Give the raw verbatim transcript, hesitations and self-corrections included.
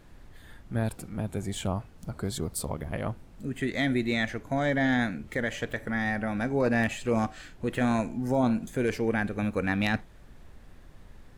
mert, mert ez is a, a közjót szolgálja. Úgyhogy Nvidiások hajrá, keressetek rá erre a megoldásra, hogyha van fölös órátok, amikor nem ját,